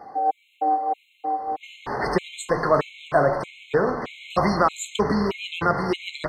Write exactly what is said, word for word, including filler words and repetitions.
Chtějte kvalita elektřil a vývá dobíje nabíje